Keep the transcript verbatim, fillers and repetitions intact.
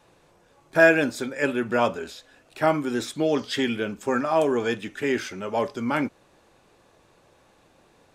Parents and elder brothers come with the small children for an hour of education about the monkey.